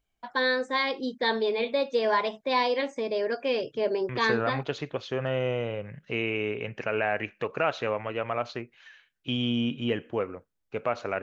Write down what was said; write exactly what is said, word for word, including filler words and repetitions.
panza y también el de llevar este aire al cerebro que, que me Mm, Se dan encanta. muchas situaciones eh, entre la aristocracia, vamos a llamarla así, y, y el pueblo. ¿Qué pasa? La